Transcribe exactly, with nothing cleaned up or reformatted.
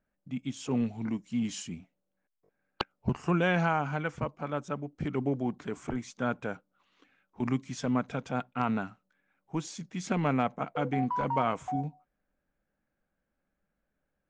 di isong ho lokiswe. Ho hloleha ha Lefapha la tsa Bophelo bo Botle Freistata ho lokisa mathata ana ho sitisa malapa a beng ka bafu